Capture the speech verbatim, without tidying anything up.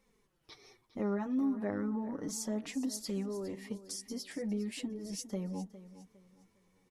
A random variable is said to be stable if its distribution is stable.